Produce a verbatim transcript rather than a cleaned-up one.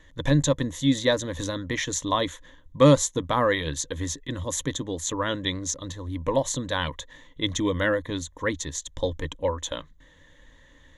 The pent-up enthusiasm of his ambitious life burst the barriers of his inhospitable surroundings until he blossomed out into America's greatest pulpit orator.